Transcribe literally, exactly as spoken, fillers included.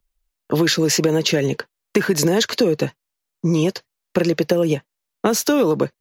Вышел из себя начальник. «Ты хоть знаешь, кто это?» «Нет», — пролепетала я. «А стоило бы.